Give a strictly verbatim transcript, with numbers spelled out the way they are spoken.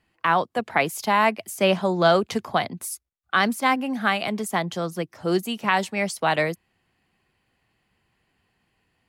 out the price tag, say hello to Quince. I'm snagging high-end essentials like cozy cashmere sweaters.